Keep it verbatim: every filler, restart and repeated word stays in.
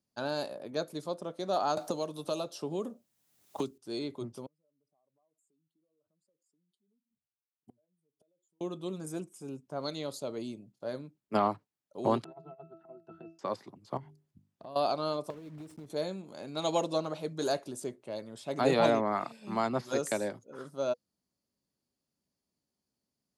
أنا جات لي فترة كده قعدت برضه تلات شهور كنت إيه، إمم. كنت مثلًا بتاع أربعة وتسعين كيلو والّا خمسة وتسعين كيلو إمم. فاهم، في التلات شهور دول نزلت لتمانية وسبعين فاهم، آه، هو و أنت أصلًا بتحاول تخس أصلًا صح؟ آه، أنا طبيعة جسمي فاهم، إن أنا برضه أنا باحب الأكل سِكّة يعني مش هاكدب أيوه، أيوه، عليك، ما ما نفس بس الكلام. ف